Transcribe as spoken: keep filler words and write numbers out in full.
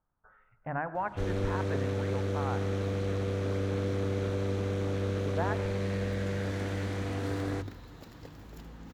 And I watched this happen in real time. That